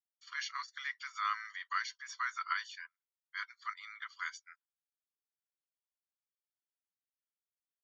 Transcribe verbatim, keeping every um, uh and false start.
Frisch ausgelegte Samen wie beispielsweise Eicheln werden von ihnen gefressen.